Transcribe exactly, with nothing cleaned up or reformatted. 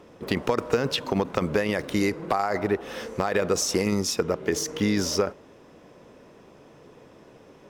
Muito importante, como também aqui EPAGRE, na área da ciência, da pesquisa.